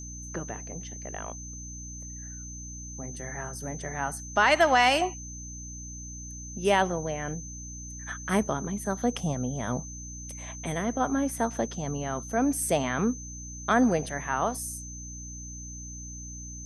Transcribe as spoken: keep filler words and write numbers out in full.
go back and check it out. Winter House, Winter House. By the way, yeah, Luann, I bought myself a cameo. And I bought myself a cameo from Sam on Winter House.